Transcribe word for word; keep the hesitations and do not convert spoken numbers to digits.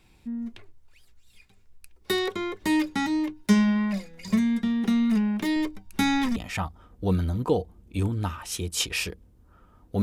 点上我们能够有哪些启示？